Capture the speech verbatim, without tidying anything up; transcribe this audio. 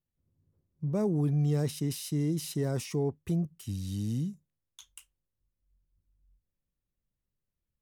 Báwo ni a ṣe ṣe é ṣe aṣọ píǹkì yìí?